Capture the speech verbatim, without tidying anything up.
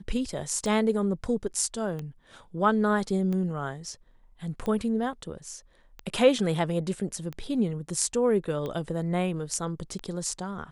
Peter standing on the pulpit stone, one night in moonrise, and pointing them out to us, occasionally having a difference of opinion with the story girl over the name of some particular star.